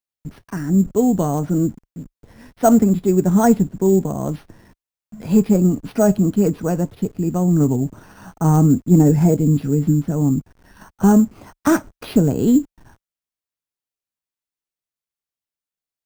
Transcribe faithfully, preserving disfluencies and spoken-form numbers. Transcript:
and bull bars, and something to do with the height of the bull bars hitting, striking kids where they're particularly vulnerable, um, you know, head injuries and so on. Um, actually,